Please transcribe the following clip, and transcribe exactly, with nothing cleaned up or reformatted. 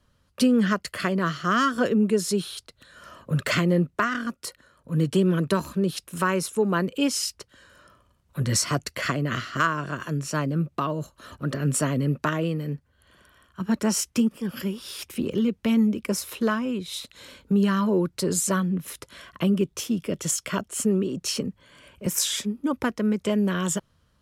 Ding hat keine Haare im Gesicht und keinen Bart, ohne den man doch nicht weiß, wo man ist. Und es hat keine Haare an seinem Bauch und an seinen Beinen. Aber das Ding riecht wie lebendiges Fleisch, miaute sanft, ein getigertes Katzenmädchen. Es schnupperte mit der Nase